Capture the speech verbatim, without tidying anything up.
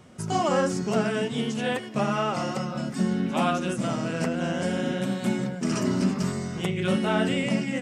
W stole skleniček pár, tváře známe, nikdo tady